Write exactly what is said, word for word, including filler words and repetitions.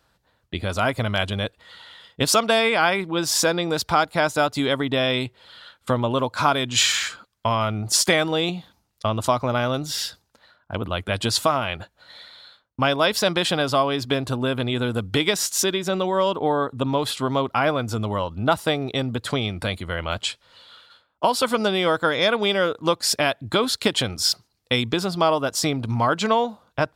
because I can imagine it. If someday I was sending this podcast out to you every day from a little cottage on Stanley on the Falkland Islands, I would like that just fine. My life's ambition has always been to live in either the biggest cities in the world or the most remote islands in the world. Nothing in between, thank you very much. Also from the New Yorker, Anna Wiener looks at ghost kitchens, a business model that seemed marginal at